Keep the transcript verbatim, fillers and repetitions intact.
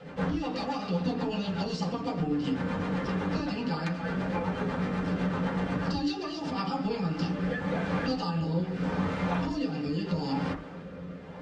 以後甲我做得過咧，我十分不滿意。因為點解？就係因為呢個飯盒本嘅問題。喂，大佬，嗰個又唔係一個。